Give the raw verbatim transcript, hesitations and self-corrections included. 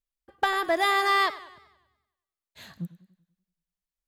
Ba ba da da.